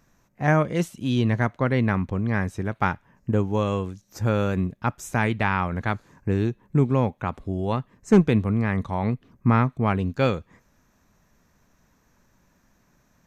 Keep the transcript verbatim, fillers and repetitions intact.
แอล เอส อี นะครับก็ได้นำผลงานศิลปะ The World Turned Upside Down นะครับหรือลูกโลกกลับหัวซึ่งเป็นผลงานของมาร์ควาลิงเกอร์